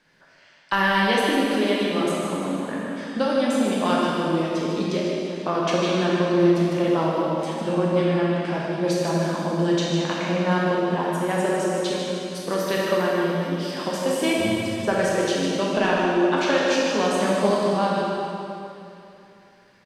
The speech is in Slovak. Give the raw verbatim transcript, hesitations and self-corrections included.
A ja s tými klientmi vlastne komunikujem. Dohodnem s nimi o aký podujatie ide, čo by im na podujatí trebalo. Dohodneme napríklad výber správneho oblečenia, aké je návod práce. Ja zabezpečím sprostredkovanie tých hostesiek, zabezpečím dopravu a všetko vlastne okolo toho,